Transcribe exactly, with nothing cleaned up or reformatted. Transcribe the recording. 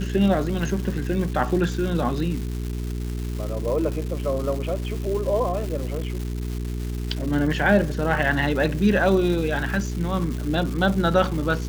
الصين العظيم انا شفته في الفيلم بتاع فول الصين العظيم. ما انا بقول لك انت مش لو, لو مش عايز تشوفه قول اه عادي انا مش عايز اشوفه. ما انا مش عارف بصراحه يعني هيبقى كبير قوي يعني حاسس ان هو مبنى ضخم بس